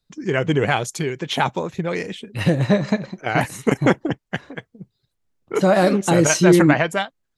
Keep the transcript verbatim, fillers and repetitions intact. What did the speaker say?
you know, the new house to the Chapel of Humiliation. uh, so I, so I that, assume, that's where my head's at.